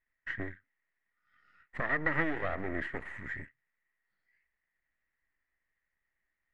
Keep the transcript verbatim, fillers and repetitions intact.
چی؟ فقط به همین قهوه بهش بفروشید.